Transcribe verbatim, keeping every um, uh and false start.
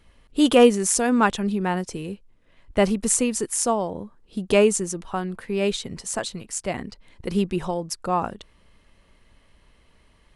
He gazes so much on humanity that he perceives its soul. He gazes upon creation to such an extent that he beholds God.